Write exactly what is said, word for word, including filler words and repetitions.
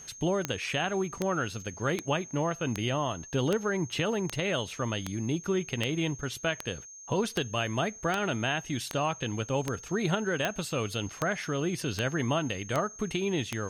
explored the shadowy corners of the Great White North and beyond, delivering chilling tales from a uniquely Canadian perspective. Hosted by Mike Brown and Matthew Stockton with over three hundred episodes and fresh releases every Monday, Dark Poutine is your